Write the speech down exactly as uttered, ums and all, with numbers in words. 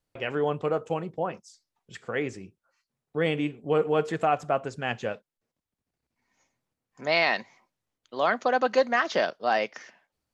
Like everyone put up twenty points. It was crazy. Randy, what, what's your thoughts about this matchup? Man, Lauren put up a good matchup. Like,